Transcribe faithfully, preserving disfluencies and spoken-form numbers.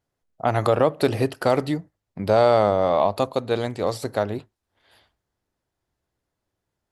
انا جربت الهيت كارديو ده، اعتقد ده اللي انتي قصدك عليه.